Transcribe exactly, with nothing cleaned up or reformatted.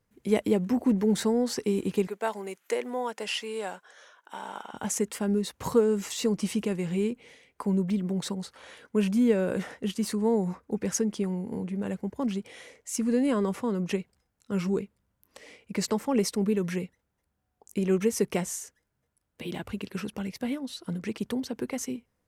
Il y a il y a beaucoup de bon sens et et quelque part, on est tellement attaché à à à cette fameuse preuve scientifique avérée qu'on oublie le bon sens. Moi, je dis, heu, je dis souvent aux aux personnes qui ont ont du mal à comprendre, je dis: «Si vous donnez à un enfant un objet, un jouet, et que cet enfant laisse tomber l'objet et l'objet se casse, bah, il a appris quelque chose par l'expérience. Un objet qui tombe, ça peut casser.